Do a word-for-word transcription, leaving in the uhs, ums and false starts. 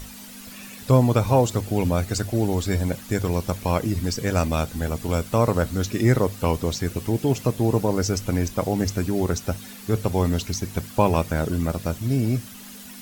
Tuo on muuten hauska kulma. Ehkä se kuuluu siihen tietyllä tapaa ihmiselämään, että meillä tulee tarve myöskin irrottautua siitä tutusta, turvallisesta, niistä omista juurista, jotta voi myöskin sitten palata ja ymmärtää, että niin,